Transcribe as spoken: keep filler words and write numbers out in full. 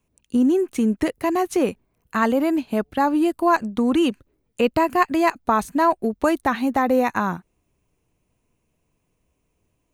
ᱤᱧᱤᱧ ᱪᱤᱱᱛᱟᱹᱜ ᱠᱟᱱᱟ ᱡᱮ ᱟᱞᱮᱨᱮᱱ ᱦᱮᱯᱨᱟᱣᱤᱭᱟᱹ ᱠᱚᱣᱟᱜ ᱫᱩᱨᱤᱵᱽ ᱮᱴᱟᱜᱟᱜ ᱨᱮᱭᱟᱜ ᱯᱟᱥᱱᱟᱣ ᱩᱯᱟᱹᱭ ᱛᱟᱦᱮᱸ ᱫᱟᱲᱮᱭᱟᱜᱼᱟ ᱾